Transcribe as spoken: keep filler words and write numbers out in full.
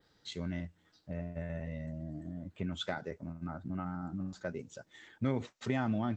eh, che non scade, non ha, non ha, non ha scadenza. Noi offriamo anche